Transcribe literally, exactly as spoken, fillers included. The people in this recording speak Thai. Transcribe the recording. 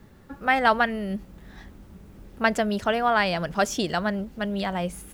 ไม่แล้วมันมันจะมีเขาเรียกว่าอะไรอ่ะเหมือนพอฉีดแล้วมันมันมีอะไร